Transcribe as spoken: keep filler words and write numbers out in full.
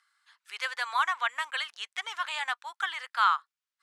விதவிதமான வண்ணங்களில் இத்தனை வகையான பூக்கள் இருக்கா?